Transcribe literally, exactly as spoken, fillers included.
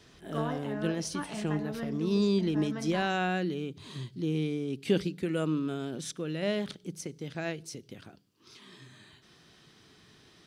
euh, de l'institution de la famille, les médias, les, les curriculums scolaires, et cetera, et cetera.